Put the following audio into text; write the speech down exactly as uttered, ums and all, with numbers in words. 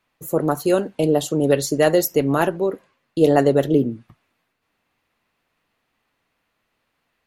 Formación en las universidades de Marburg y en la de Berlín.